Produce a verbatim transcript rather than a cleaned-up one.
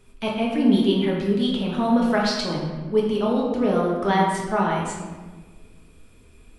At every meeting her beauty came home afresh to him, with the old thrill of glad surprise.